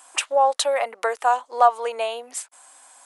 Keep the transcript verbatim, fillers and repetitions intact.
Walter and Bertha, lovely names.